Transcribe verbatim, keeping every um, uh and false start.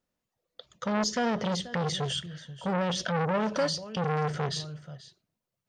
Consta de tres pisos, coberts amb voltes i golfes.